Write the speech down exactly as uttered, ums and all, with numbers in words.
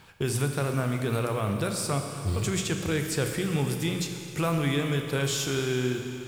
z weteranami generała Andersa. Mhm. Oczywiście projekcja filmów, zdjęć. Planujemy też